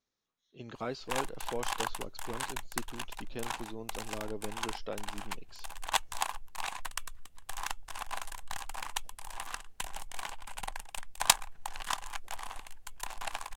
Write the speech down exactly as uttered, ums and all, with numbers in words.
In Greifswald erforscht das Max-Planck-Institut die Kernfusionsanlage Wendelstein sieben X.